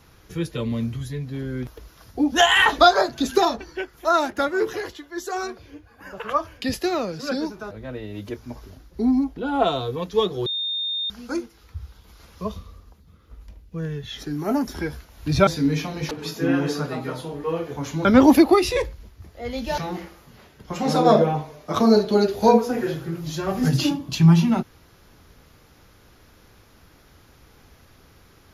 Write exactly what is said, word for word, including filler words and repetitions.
Le feu, c'était au moins une douzaine de... Oh ah arrête, qu'est-ce que t'as? Ah, t'as vu frère, tu fais ça? Qu'est-ce que t'as? C'est où? Regarde les, les guêpes mortes là. Où? Là, devant toi gros. Oui. Oh. Wesh. C'est une malade frère. Déjà c'est méchant méchant. C'était ça les gars. Franchement. La mère on fait quoi ici? Eh les gars. Franchement ça va. Après on a les toilettes propres. C'est ça que j'ai investi. T'imagines?